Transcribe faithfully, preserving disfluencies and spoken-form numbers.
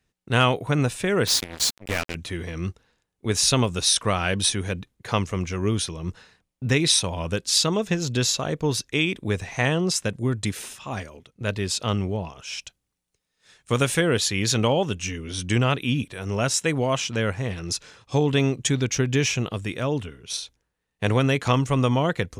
Now when the Pharisees gathered to him, with some of the scribes who had come from Jerusalem, they saw that some of his disciples ate with hands that were defiled, that is, unwashed. For the Pharisees and all the Jews do not eat unless they wash their hands, holding to the tradition of the elders. And when they come from the marketplace,